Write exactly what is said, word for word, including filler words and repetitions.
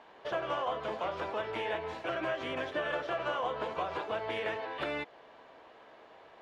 Шаргал алтын кашык квартира, көрмә җимешләре шаргал алтын кашык квартира.